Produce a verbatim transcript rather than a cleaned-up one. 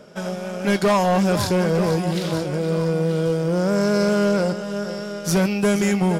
نگاه خیمه زنده میمونم